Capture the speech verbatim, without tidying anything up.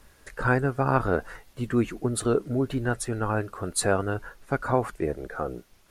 Keine Ware, die durch unsere multinationalen Konzerne verkauft werden kann.